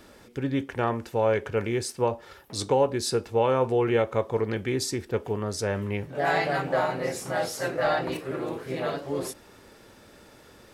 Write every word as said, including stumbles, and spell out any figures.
Pridi k nam tvoje kraljestvo, zgodi se tvoja volja, kakor v nebesih, tako na zemlji. Daj nam danes naš vsakdanji kruh in odpusti